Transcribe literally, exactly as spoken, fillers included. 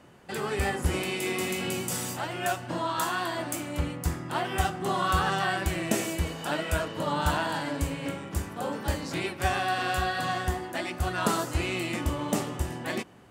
يزيد الرب عالي الرب عالي الرب عالي فوق الجبال ملك عظيم